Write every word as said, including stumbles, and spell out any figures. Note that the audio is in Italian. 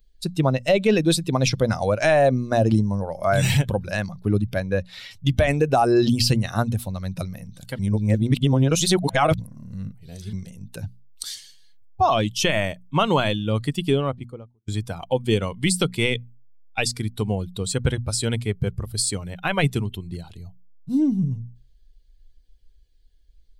settimane Hegel e due settimane Schopenhauer. È Marilyn Monroe, è un problema. Quello dipende dipende dall'insegnante fondamentalmente. In mente. Poi c'è Manuello che ti chiede una piccola curiosità, ovvero, visto che hai scritto molto, sia per passione che per professione, hai mai tenuto un diario? Mm.